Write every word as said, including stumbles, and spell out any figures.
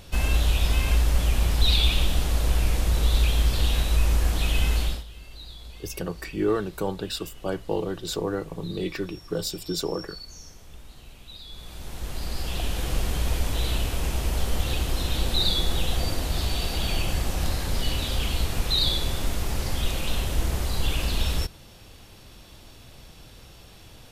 It can occur in the context of bipolar disorder or major depressive disorder.